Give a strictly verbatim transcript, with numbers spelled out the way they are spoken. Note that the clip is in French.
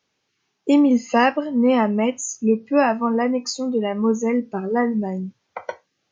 Émile Fabre naît à Metz le peu avant l'annexion de la Moselle par l'Allemagne.